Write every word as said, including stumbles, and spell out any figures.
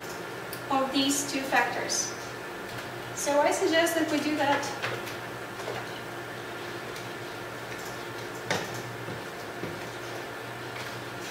of these two factors. So I suggest that we do that